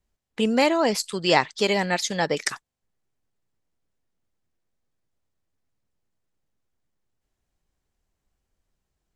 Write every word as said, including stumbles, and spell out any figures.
Primero, estudiar, quiere ganarse una beca.